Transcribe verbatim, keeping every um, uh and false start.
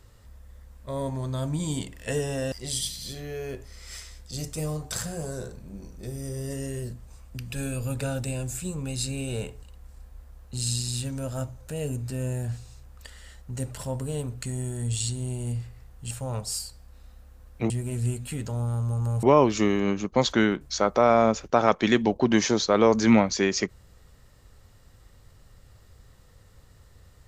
Oh mon ami, euh, je, j'étais en train euh, de regarder un film et j'ai, je me rappelle de, des problèmes que j'ai, je pense, je l'ai vécu dans mon enfance. Waouh, je, je pense que ça t'a, ça t'a rappelé beaucoup de choses. Alors dis-moi, c'est, c'est